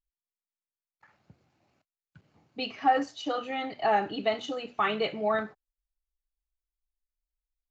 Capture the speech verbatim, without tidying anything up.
because children um, eventually find it more important